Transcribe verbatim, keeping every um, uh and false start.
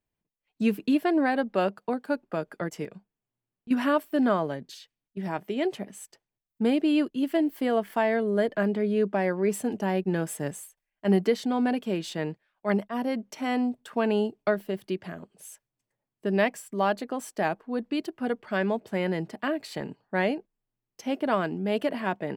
You've even read a book or cookbook or two. You have the knowledge. You have the interest. Maybe you even feel a fire lit under you by a recent diagnosis, an additional medication, or an added ten, twenty, or fifty pounds. The next logical step would be to put a primal plan into action, right? Take it on, make it happen,